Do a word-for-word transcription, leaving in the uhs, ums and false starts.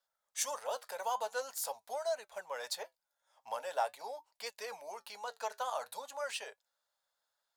શું રદ કરવા બદલ સંપૂર્ણ રિફંડ મળે છે? મને લાગ્યું કે તે મૂળ કિંમત કરતાં અડધું જ મળશે.